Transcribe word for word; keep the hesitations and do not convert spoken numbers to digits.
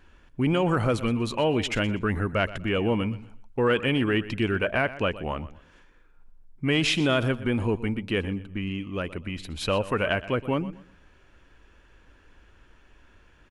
We know her husband was always trying to bring her back to be a woman, or at any rate to get her to act like one. May she not have been hoping to get him to be like a beast himself or to act like one?